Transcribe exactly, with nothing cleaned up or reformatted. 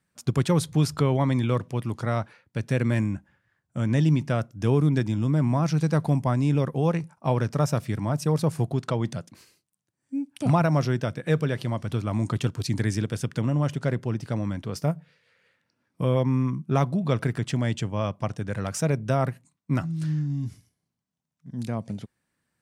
După ce au spus că oamenii lor pot lucra pe termen nelimitat de oriunde din lume, majoritatea companiilor ori au retras afirmația, ori s-au făcut că au uitat. Da. Marea majoritate. Apple i-a chemat pe toți la muncă cel puțin trei zile pe săptămână, nu mai știu care e politica în momentul ăsta. Um, la Google cred că ce mai e ceva parte de relaxare, dar na. Mm. Da, pentru